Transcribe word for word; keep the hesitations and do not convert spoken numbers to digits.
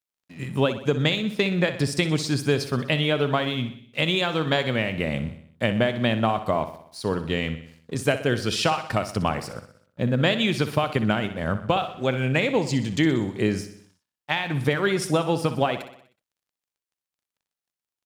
like the main thing that distinguishes this from any other mighty, any other Mega Man game and Mega Man knockoff sort of game is that there's a shot customizer. And the menu's a fucking nightmare. But what it enables you to do is add various levels of like